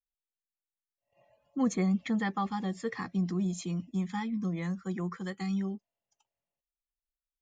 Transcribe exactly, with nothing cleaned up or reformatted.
目前正在爆发的兹卡病毒疫情引发运动员和游客的担忧。